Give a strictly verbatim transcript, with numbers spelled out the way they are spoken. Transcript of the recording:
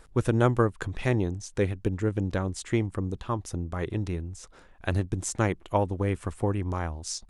With a number of companions, they had been driven downstream from the Thompson by Indians, and had been sniped all the way for forty miles.